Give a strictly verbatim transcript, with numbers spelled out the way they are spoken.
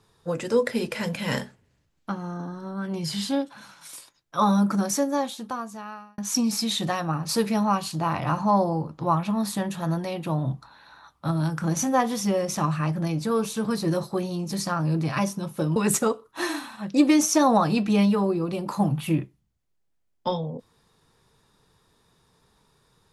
我觉得都可以看看。嗯，你其实，嗯，可能现在是大家信息时代嘛，碎片化时代，然后网上宣传的那种，嗯，可能现在这些小孩可能也就是会觉得婚姻就像有点爱情的坟墓，就一边向往，一边又有点恐惧。哦，